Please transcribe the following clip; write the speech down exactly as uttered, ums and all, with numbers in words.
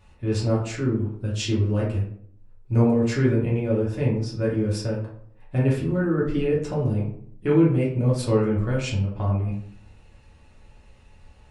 It is not true that she would like it, no more true than any other things that you have said, and if you were to repeat it till night, it would make no sort of impression upon me.